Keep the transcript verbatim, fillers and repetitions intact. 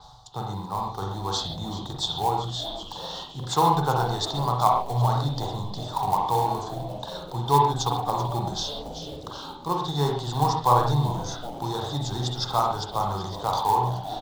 στον ύμνο, το λίγο ασυλίου και της βόλης, υψώνονται κατά διαστήματα ομαλή τεχνητοί χωματόγραφοι που οι ντόπιοι τους αποκαλούν τούμπες. Πρόκειται για οικισμούς παραγγείλιμους που η αρχή της ζωής τους χάνεται στα νεολιθικά χρόνια